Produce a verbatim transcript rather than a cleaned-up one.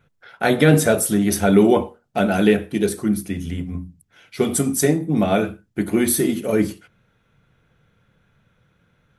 Ein ganz herzliches Hallo an alle, die das Kunstlied lieben. Schon zum zehnten Mal begrüße ich euch